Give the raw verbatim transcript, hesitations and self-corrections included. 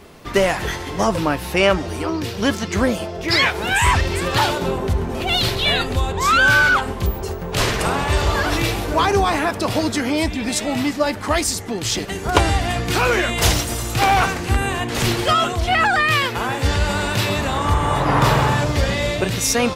Dad, love my family. You know, live the dream. Give me that. Why do I have to hold your hand through this whole midlife crisis bullshit? Uh, Come here! Uh, Don't kill him! But at the same